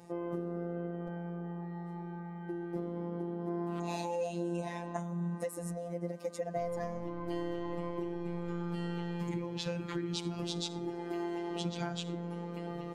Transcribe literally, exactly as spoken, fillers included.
Hey, um, this is me. Did I catch you at a bad time? You always had the prettiest smiles in school, since high school.